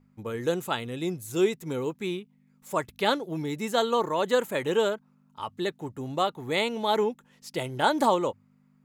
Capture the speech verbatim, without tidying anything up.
Wimbledon फायनलींत जैत मेळोवपी फटक्यान उमेदी जाल्लो रॉजर फेडरर आपल्या कुटुंबाक वेंग मारूंक स्टँडांत धांवलो.